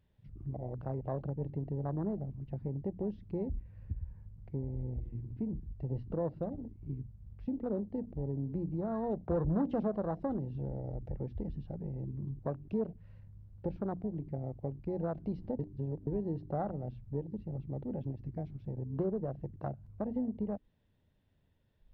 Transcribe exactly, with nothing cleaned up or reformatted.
Otra, la otra vertiente de la moneda, mucha gente pues que, que, en fin, te destroza y simplemente por envidia o por muchas otras razones, uh, pero esto ya se sabe, cualquier persona pública, cualquier artista debe de estar a las verdes y a las maduras, en este caso, se debe de aceptar. Parece mentira.